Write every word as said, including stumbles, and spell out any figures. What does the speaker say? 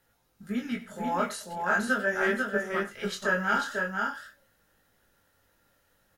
Willibrord, die andere Hälfte von Echternach,